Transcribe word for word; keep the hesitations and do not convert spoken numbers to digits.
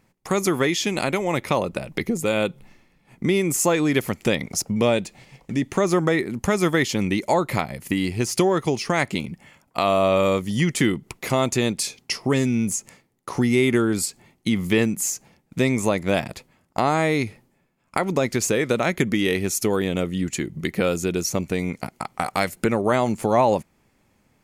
preservation, I don't want to call it that because that means slightly different things, but the preserva- preservation, the archive, the historical tracking of YouTube content, trends, creators, events, things like that. I I would like to say that I could be a historian of YouTube because it is something I, I, I've been around for all of